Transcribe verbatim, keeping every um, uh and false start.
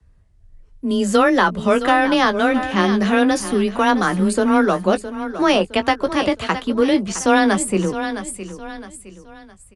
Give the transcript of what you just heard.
নিজৰ লাভৰ কাৰণে আনৰ ধ্যান ধাৰণা চুৰি কৰা মানুহজনৰ লগত মই একেটা কোঠাতে থাকিবলৈ বিচৰা নাছিলো।